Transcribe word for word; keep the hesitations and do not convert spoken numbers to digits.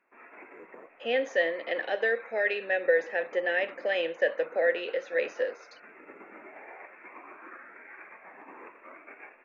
Hansen and other party members have denied claims that the party is racist.